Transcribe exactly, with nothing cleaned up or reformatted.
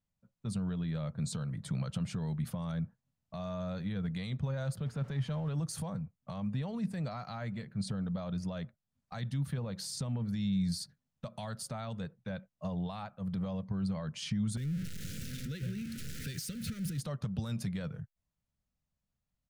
doesn't really uh, concern me too much. I'm sure it'll be fine. Uh, yeah, the gameplay aspects that they shown, it looks fun. Um, the only thing I, I get concerned about is like, I do feel like some of these, the art style that that a lot of developers are choosing lately, they sometimes they start to blend together.